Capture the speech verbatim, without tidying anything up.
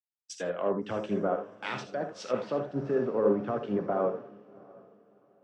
Instead, are we talking about aspects of substances, or are we talking about